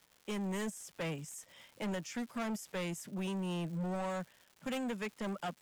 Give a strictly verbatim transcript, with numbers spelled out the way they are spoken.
in this space, in the true crime space, we need more putting the victim up